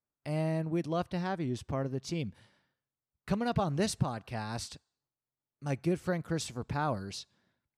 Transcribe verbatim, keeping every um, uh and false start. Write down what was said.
and we'd love to have you as part of the team. Coming up on this podcast, my good friend Christopher Powers,